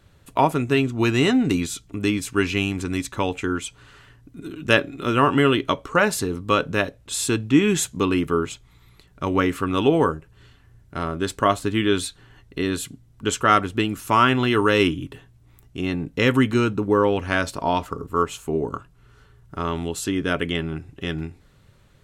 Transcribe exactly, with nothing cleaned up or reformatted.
often things within these these regimes and these cultures that aren't merely oppressive, but that seduce believers away from the Lord. Uh, this prostitute is is described as being finely arrayed in every good the world has to offer, verse four. Um, we'll see that again in, in